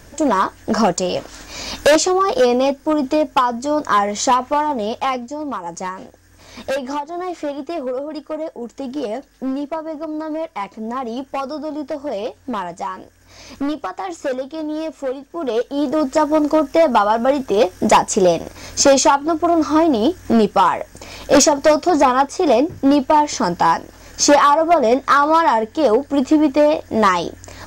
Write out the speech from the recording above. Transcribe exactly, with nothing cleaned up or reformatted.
ঘটনা ঘটে। এই সময় এনায়েতপুরীতে পাঁচজন আর শাহপরানে একজন মারা যান। এই ঘটনায় ফেরিতে হুড়োহুড়ি করে উঠতে গিয়ে নিপা বেগম নামের এক নারী পদদলিত হয়ে মারা যান। নিপা তার ছেলেকে নিয়ে ফরিদপুরে ঈদ উদযাপন করতে বাবার বাড়িতে যাচ্ছিলেন। সেই স্বপ্ন পূরণ হয়নি নিপার। এসব তথ্য জানাচ্ছিলেন নিপার সন্তান। সে আরো বলেন, আমার আর কেউ পৃথিবীতে নাই।